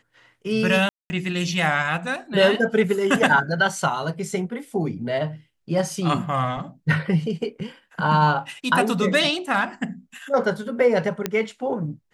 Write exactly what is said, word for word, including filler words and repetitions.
E Branca privilegiada, né? branca privilegiada da sala, que sempre fui, né? E assim, Aham. a, E a tá tudo inter... bem, tá? Não, tá tudo bem, até porque, tipo.